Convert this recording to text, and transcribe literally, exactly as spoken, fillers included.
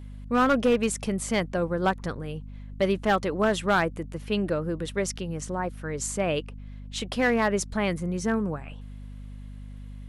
Ronald gave his consent, though reluctantly, but he felt it was right that the Fingo, who was risking his life for his sake, should carry out his plans in his own way.